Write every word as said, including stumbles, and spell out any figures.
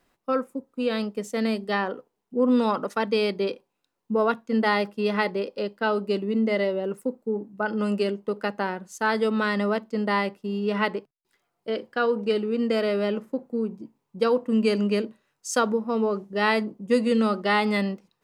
hol fukkiyanke Sénégal ɓurnoɗo fadede mo wattindaki yahde e kawgel winderewel fukku bannogel to Qatar. Sadio Mane wattindaki yahde e kawgel winderewel fukku jawtungel ngel sabu homo ga jogino gañande.